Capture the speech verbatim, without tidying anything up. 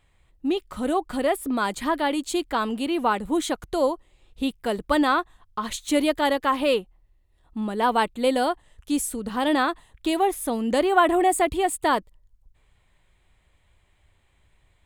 मी खरोखरच माझ्या गाडीची कामगिरी वाढवू शकतो ही कल्पना आश्चर्यकारक आहे. मला वाटलेलं की सुधारणा केवळ सौंदर्य वाढवण्यासाठी असतात.